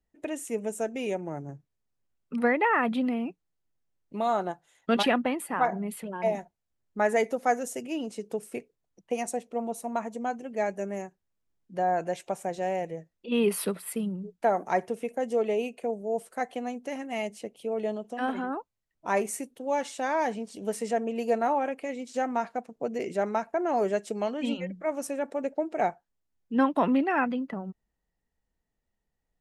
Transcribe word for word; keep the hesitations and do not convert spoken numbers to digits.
depressiva, sabia, mana? Verdade, né? Mana, Não mas, tinha pensado mas- nesse lado. é, mas aí tu faz o seguinte, tu fica, tem essas promoção mais de madrugada, né? Da, das passagens aéreas. Isso, sim. Então, aí tu fica de olho aí que eu vou ficar aqui na internet, aqui olhando também. Aham. Aí se tu achar, a gente, você já me liga na hora que a gente já marca para poder, já marca não, eu já te mando o dinheiro Sim. para você já poder comprar. Não combinado, então.